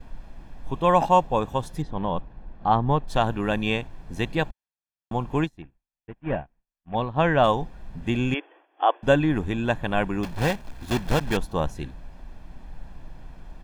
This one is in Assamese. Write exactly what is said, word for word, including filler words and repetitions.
সোতৰশ পঁয়ষষ্ঠি চনত আহমদ শ্বাহ দুৰাণীয়ে যেতিয়া আক্ৰমণ কৰিছিল তেতিয়া মলহাৰ ৰাও দিল্লীত আব্দালি ৰোহিল্লা সেনাৰ বিৰুদ্ধে যুদ্ধত ব্যস্ত আছিল।